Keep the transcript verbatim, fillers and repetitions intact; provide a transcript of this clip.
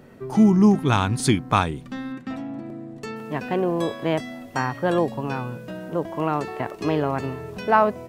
คู่ลูกหลานสืบไปอยากให้ดูแลป่าเพื่อลูกของเราลูกของเราจะไม่ร้อนเรา